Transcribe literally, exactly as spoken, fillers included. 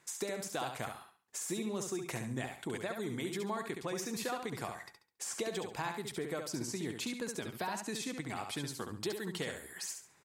Stamps dot com. Seamlessly connect with every major marketplace and shopping cart. Schedule package pickups and see your cheapest and fastest shipping options from different carriers.